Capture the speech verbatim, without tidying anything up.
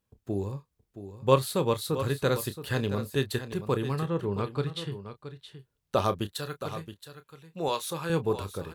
ପୁଅ ବର୍ଷ ବର୍ଷ ଧରି ତାର ଶିକ୍ଷା ନିମନ୍ତେ ଯେତେ ପରିମାଣର ଋଣ କରିଛି, ତାହା ବିଚାର କଲେ ମୁଁ ଅସହାୟ ବୋଧ କରେ।